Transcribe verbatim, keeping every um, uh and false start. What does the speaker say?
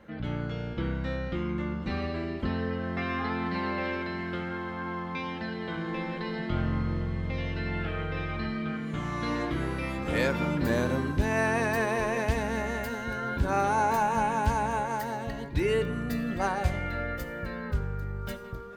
Ever met a man I didn't like?